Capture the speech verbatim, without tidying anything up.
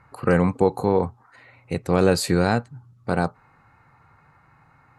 correr un poco eh, toda la ciudad para